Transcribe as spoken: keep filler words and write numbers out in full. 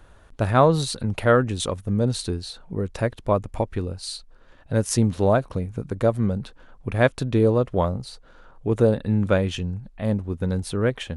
The houses and carriages of the ministers were attacked by the populace, and it seemed likely that the government would have to deal at once with an invasion and with an insurrection.